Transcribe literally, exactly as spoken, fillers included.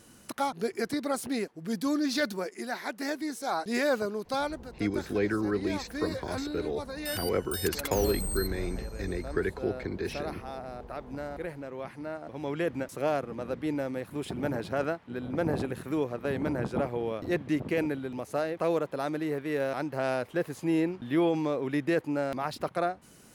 يتم رسميا وبدون جدوى إلى حد هذه الساعة. لهذا نطالب. He was later released from hospital. However, his colleague remained in a critical condition. تعبنا كرهنا رواحنا هم أولادنا صغار ماذا بينا ما ياخذوش المنهج هذا. المنهج اللي خذوه هذا منهج راهو يدي كان للمصائب. طورت العملية هذه عندها ثلاث سنين. اليوم وليداتنا ما عادش تقرأ.